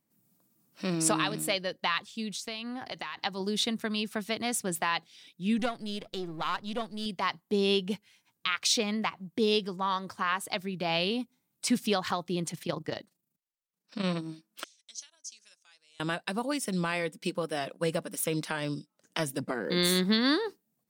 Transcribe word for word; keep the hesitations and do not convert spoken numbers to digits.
Hmm. So I would say that that huge thing, that evolution for me for fitness was that you don't need a lot. You don't need that big action, that big long class every day to feel healthy and to feel good. Hmm. And shout out to you for the five a.m. I've always admired the people that wake up at the same time as the birds. Mm-hmm.